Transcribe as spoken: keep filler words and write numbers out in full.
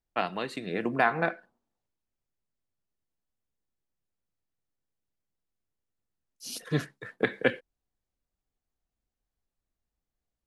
Và mới suy nghĩ đúng đắn đó.